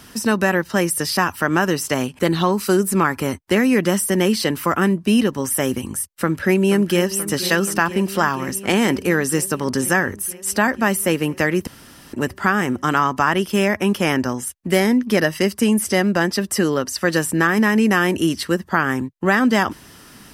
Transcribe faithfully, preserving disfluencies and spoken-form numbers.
There's no better place to shop for Mother's Day than Whole Foods Market. They're your destination for unbeatable savings. From premium From gifts premium to show-stopping flowers and irresistible desserts. Start by saving thirty percent with Prime on all body care and candles. Then get a fifteen-stem bunch of tulips for just nine ninety-nine each with Prime. Round out